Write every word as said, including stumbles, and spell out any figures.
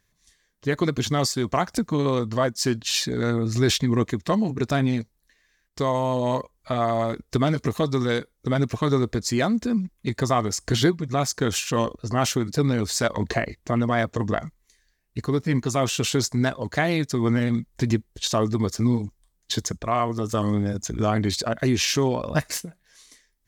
Я коли починав свою практику двадцять з лишнім років тому в Британії, то а, до мене приходили, до мене приходили пацієнти і казали, скажи, будь ласка, що з нашою дитиною все окей, то немає проблем. І коли ти їм казав, що щось не окей, то вони тоді почали думати, ну, чи це правда, там, це, are you sure?